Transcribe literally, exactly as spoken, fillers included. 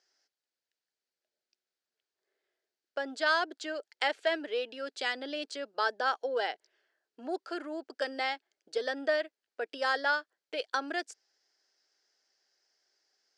पंजाब च FM. Radio चैनलें च बाद्धा होआ ऐ, मुक्ख रूप कन्नै जालंधर, पटियाला ते अमृतसर।